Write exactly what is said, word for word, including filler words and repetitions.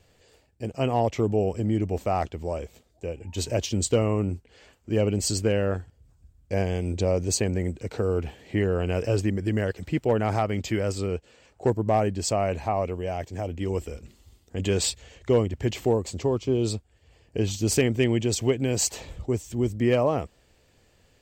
an unalterable, immutable fact of life that just etched in stone. The evidence is there. And uh, the same thing occurred here. And as the, the American people are now having to, as a corporate body, decide how to react and how to deal with it. And just going to pitchforks and torches is the same thing we just witnessed with, with B L M.